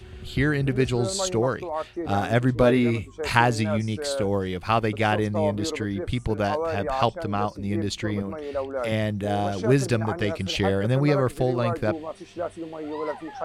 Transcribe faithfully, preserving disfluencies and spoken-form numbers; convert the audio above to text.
hear individuals' story. Uh, everybody has a unique story of how they got in the industry, people that have helped them out in the industry, and, and uh, wisdom that they can share. And then we have our full-length ep-